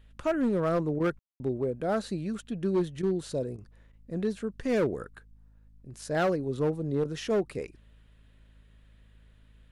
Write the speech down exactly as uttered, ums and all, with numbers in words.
puttering around the work table where Darcy used to do his jewel setting and his repair work, and Sally was over near the showcase.